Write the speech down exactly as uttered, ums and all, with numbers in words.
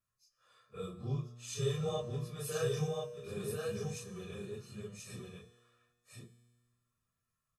Ee, bu şey muhabbeti mesela, şey muhabbeti mesela çok işte beni etkilemişti beni.